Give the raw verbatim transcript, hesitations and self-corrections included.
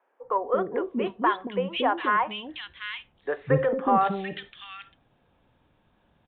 Cựu ước được viết bằng tiếng Do Thái. The second part